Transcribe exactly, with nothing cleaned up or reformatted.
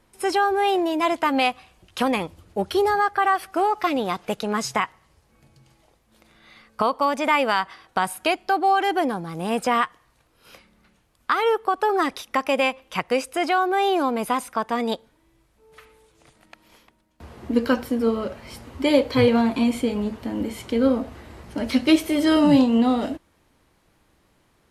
出場務員になるため、去年沖縄から福岡にやってきました。高校時代はバスケットボール部のマネージャー。あることがきっかけで客室乗務員を目指すことに。部活動で台湾遠征に行ったんですけど、その客室乗務員の